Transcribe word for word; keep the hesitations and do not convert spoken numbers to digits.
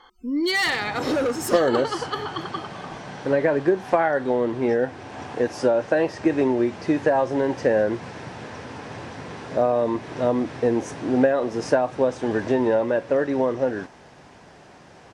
Yes! Furnace. And I got a good fire going here. It's uh, Thanksgiving week two thousand ten. Um, I'm in the mountains of southwestern Virginia. I'm at thirty-one hundred.